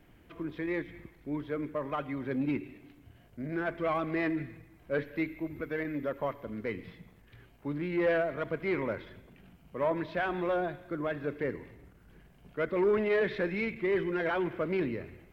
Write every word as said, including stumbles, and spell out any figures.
Consellers, us hem parlat i us hem dit. Naturalment estic completament d'acord amb ells. Podria repetir-les, però em sembla que no haig de fer-ho. Catalunya s'ha dit que és una gran família.